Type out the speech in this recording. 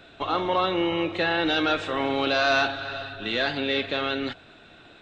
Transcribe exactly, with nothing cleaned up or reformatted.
أمرا كان مفعولا ليهلك من